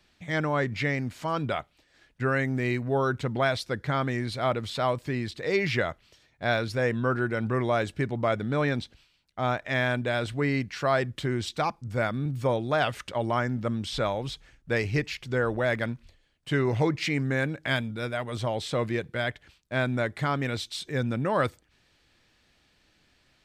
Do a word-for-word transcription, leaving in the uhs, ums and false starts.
Hanoi Jane Fonda during the war to blast the commies out of Southeast Asia as they murdered and brutalized people by the millions. Uh, and as we tried to stop them, the left aligned themselves. They hitched their wagon to Ho Chi Minh, and uh, that was all Soviet-backed, and the communists in the north.